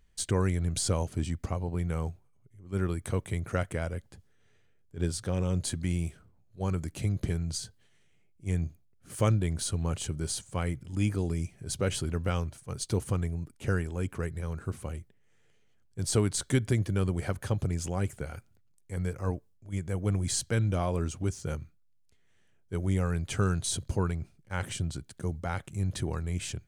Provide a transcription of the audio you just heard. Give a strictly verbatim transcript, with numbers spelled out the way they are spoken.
historian himself, as you probably know, literally cocaine crack addict, that has gone on to be one of the kingpins in funding so much of this fight legally, especially they're bound still funding Kari Lake right now in her fight. And so it's a good thing to know that we have companies like that, and that are we that when we spend dollars with them, that we are in turn supporting actions that go back into our nation.